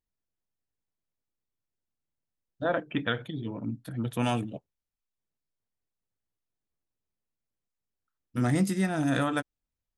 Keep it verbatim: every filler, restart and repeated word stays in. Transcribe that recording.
لا ركزي ركزي ما تحبطوناش بقى. ما هي انت دي انا اقول لك